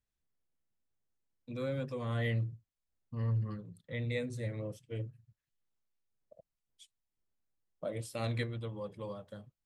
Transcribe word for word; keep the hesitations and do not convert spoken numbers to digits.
Dubai में तो हाँ इन, हम्म हम्म इंडियंस ही है मोस्टली। पाकिस्तान के भी तो बहुत लोग आते हैं।